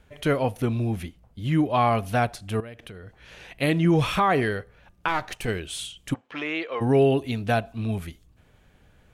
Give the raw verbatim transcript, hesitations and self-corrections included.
director of the movie. You are that director. And you hire actors to play a role in that movie.